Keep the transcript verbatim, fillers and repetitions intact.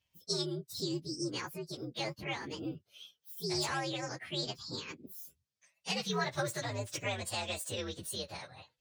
into the email so we can go through them and see That's all right. your little creative hands. And if you want to post it on Instagram and tag us too, we can see it that way.